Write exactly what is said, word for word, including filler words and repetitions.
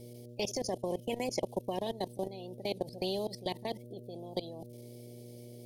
Estos aborígenes ocuparon la zona entre los ríos Lajas y Tenorio.